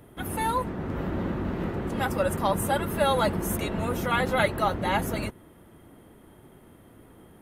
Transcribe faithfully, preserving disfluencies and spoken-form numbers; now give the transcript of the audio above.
Cetaphil? I think that's what it's called. Cetaphil, like skin moisturizer. I got that so I can